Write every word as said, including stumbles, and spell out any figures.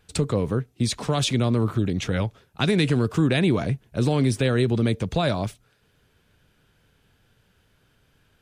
took over. He's crushing it on the recruiting trail. I think they can recruit anyway, as long as they are able to make the playoff.